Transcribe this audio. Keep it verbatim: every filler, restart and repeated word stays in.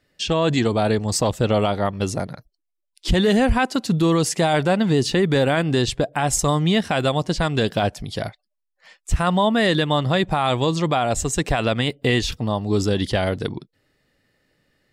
شادی رو برای مسافرها رقم بزنن. کلهر حتی تو درست کردن وجهه برندش به اسامی خدماتش هم دقت میکرد. تمام المان‌های پرواز رو بر اساس کلمه عشق نامگذاری کرده بود.